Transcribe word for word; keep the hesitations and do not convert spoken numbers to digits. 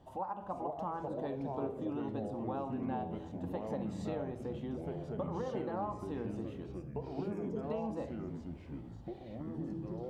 flat a couple of times, occasionally put a few little bits of weld in there to fix any serious issues, but really there aren't serious issues. Dings it.